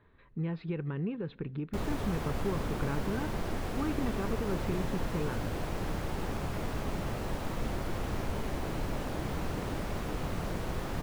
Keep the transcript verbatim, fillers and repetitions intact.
μιας Γερμανίδας πριγκίπισσας με παππού αυτοκράτορα που έγινε κάποτε βασίλισσα της Ελλάδας.